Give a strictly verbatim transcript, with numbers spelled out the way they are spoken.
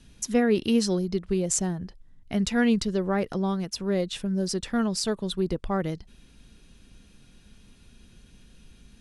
Very easily did we ascend, and turning to the right along its ridge from those eternal circles we departed.